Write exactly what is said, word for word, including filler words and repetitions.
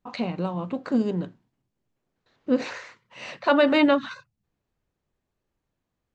เอาแขนเราอะทุกคืนน่ะ ทำไมไม่เนาะ